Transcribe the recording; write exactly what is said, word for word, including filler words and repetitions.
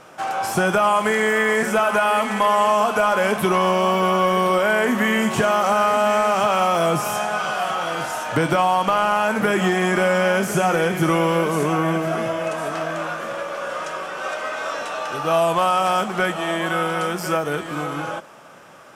صدا می زدم مادرت رو ای بیکس، به دامن بگیره سرت رو، به دامن بگیره سرت رو.